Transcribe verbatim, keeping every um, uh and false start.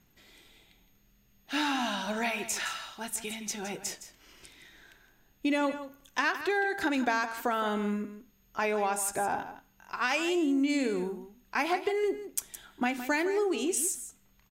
All right, let's get into it. You know, after coming back from ayahuasca, I knew I had been, my friend Luis,